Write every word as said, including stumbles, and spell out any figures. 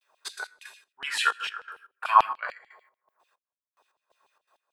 Researcher Conway.